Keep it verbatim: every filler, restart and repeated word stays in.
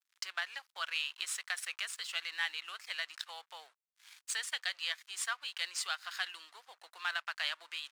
teba le gore e sekaseke sešwa lenane lotlhe la ditlhopho se se ka diegisa go ikanisiwa ga Galungu go kokomala paka ya bobedi.